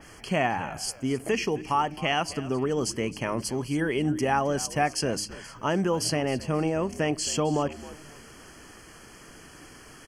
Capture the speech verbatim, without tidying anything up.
Cast, the official podcast of the Real Estate Council here in Dallas, Texas. I'm Bill San Antonio. Thanks so much.